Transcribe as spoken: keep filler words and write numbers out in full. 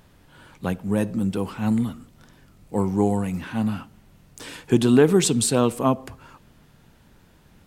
like Redmond O'Hanlon or Roaring Hannah, who delivers himself up